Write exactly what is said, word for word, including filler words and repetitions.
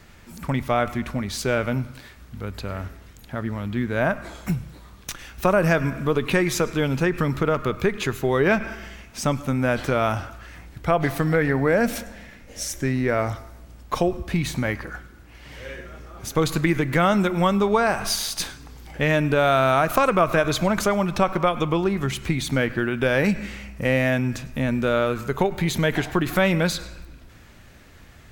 twenty-five through twenty-seven, but uh, however you want to do that. Thought I'd have Brother Case up there in the tape room put up a picture for you, something that uh, you're probably familiar with. It's the uh, Colt Peacemaker. It's supposed to be the gun that won the West. And uh, I thought about that this morning because I wanted to talk about the believer's peacemaker today. And, and uh, the Colt Peacemaker is pretty famous.